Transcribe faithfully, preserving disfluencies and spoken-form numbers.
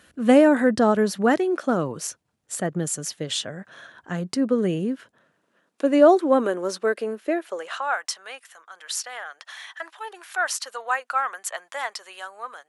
"They are her daughter's wedding clothes," said Missus Fisher, "I do believe." For the old woman was working fearfully hard to make them understand, and pointing first to the white garments and then to the young woman.